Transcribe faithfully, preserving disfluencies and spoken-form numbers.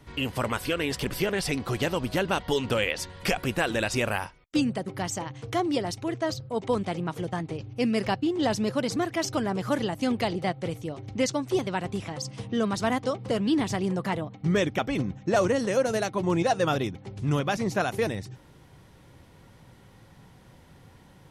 Información e inscripciones en collado villalba punto es, capital de la Sierra. Pinta tu casa, cambia las puertas o pon tarima flotante. En Mercapin las mejores marcas con la mejor relación calidad-precio. Desconfía de baratijas. Lo más barato termina saliendo caro. Mercapin, laurel de oro de la Comunidad de Madrid. Nuevas instalaciones.